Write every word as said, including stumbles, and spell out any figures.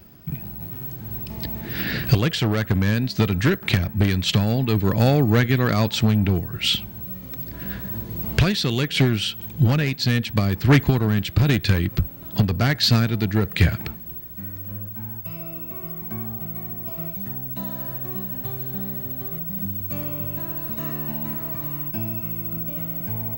Alexa recommends that a drip cap be installed over all regular outswing doors. Place Elixir's one eighth inch by three quarter inch putty tape on the back side of the drip cap.